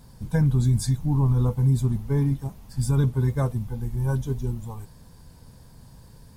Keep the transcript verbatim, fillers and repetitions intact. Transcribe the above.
Sentendosi insicuro nella penisola iberica, si sarebbe recato in pellegrinaggio a Gerusalemme.